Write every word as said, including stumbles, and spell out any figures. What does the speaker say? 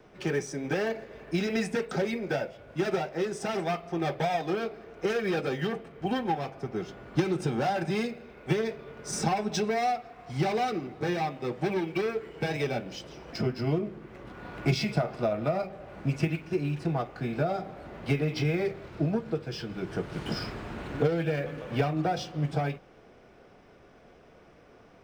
keresinde ilimizde kayımder ya da Ensar Vakfı'na bağlı ev ya da yurt bulunmamaktadır yanıtı verdiği ve savcılığa yalan beyanda bulunduğu belgelenmiştir. Çocuğun eşit haklarla, nitelikli eğitim hakkıyla geleceğe umutla taşındığı köprüdür. Öyle yandaş müteahhit